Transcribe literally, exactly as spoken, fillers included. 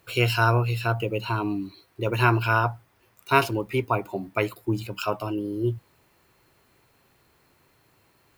โอเคครับ โอเคครับ เดี๋ยวไปทำ เดี๋ยวไปทำครับ ถ้าสมมุติพี่ปล่อยผมไปคุยกับเขาตอนนี้